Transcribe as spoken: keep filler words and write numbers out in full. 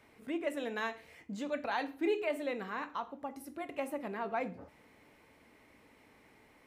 free कैसे लेना है, जियो का ट्रायल फ्री कैसे लेना है, आपको पार्टिसिपेट कैसे करना है गाइस